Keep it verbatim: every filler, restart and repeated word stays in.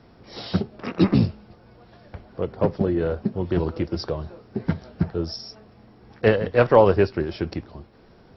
But hopefully uh, we'll be able to keep this going, because after all that history, it should keep going.